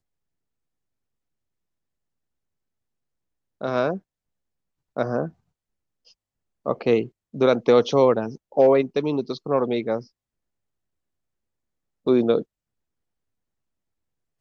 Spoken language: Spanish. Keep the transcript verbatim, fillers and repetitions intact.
Ajá, ajá, ok. Durante ocho horas o veinte minutos con hormigas. Uy, no.